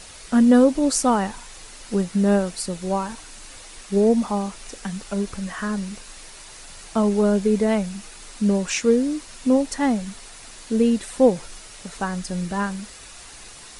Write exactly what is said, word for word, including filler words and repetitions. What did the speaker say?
A noble sire, with nerves of wire, warm heart and open hand, a worthy dame, nor shrew nor tame, lead forth the phantom band.